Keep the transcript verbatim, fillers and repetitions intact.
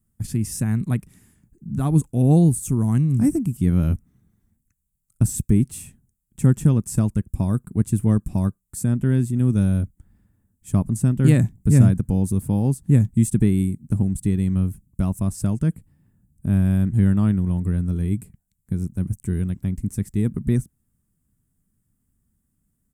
actually sent, like, that was all surrounding. I think he gave a a speech, Churchill, at Celtic Park, which is where Park Centre is, you know, the shopping centre yeah, beside yeah. the Balls of the Falls. Yeah. Used to be the home stadium of Belfast Celtic, um, who are now no longer in the league because they withdrew in like nineteen sixty-eight. But based